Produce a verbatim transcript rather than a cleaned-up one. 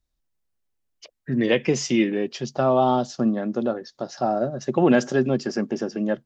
Pues mira que sí, de hecho estaba soñando la vez pasada, hace como unas tres noches empecé a soñar